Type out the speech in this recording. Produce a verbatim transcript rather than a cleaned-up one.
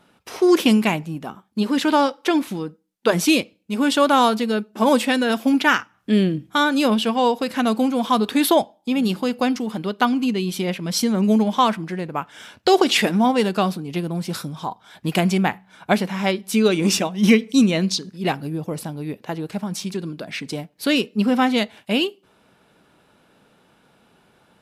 铺天盖地的，你会收到政府短信，你会收到这个朋友圈的轰炸，嗯啊，你有时候会看到公众号的推送，因为你会关注很多当地的一些什么新闻公众号什么之类的吧，都会全方位的告诉你这个东西很好，你赶紧买，而且它还饥饿营销，一个一年只一两个月或者三个月，它这个开放期就这么短时间，所以你会发现，哎，